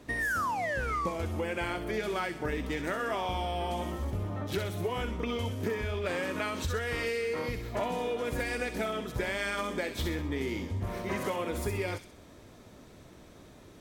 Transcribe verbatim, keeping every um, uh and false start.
But when I feel like breaking her off, just one blue pill and I'm straight. Oh, when Santa comes down that chimney, he's gonna see us